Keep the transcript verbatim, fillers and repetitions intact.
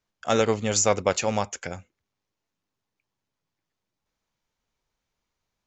ale również zadbać o matkę.